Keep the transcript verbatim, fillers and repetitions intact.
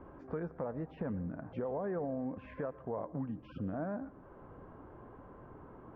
to jest prawie ciemne. Działają światła uliczne,